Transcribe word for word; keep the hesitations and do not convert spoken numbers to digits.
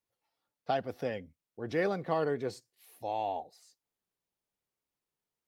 type of thing where Jalen Carter just falls.